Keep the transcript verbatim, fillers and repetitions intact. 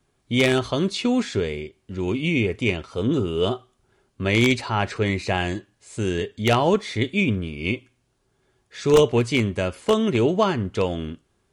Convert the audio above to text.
眼横秋水，如月殿横额；眉插春山，似瑶池玉女。说不尽的风流万种，